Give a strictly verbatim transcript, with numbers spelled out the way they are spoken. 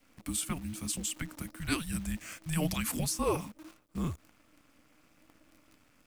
peut se faire d'une façon spectaculaire. Il y a des, des André Frossard. Hein.